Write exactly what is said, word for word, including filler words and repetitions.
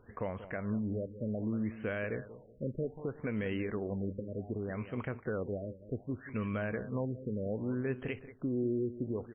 amerikanska nyhetsanalyser. En podcast med mig, Ronny Berggren, som kan stödja på swishnummer noll noll trettio tjugoåtta.